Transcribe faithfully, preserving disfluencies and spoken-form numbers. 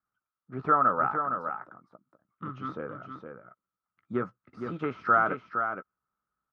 If you're throwing a rack, throwing a rack on something. Let's mm-hmm. just say that. Mm-hmm. Just say that. You have, you have C J Stroud.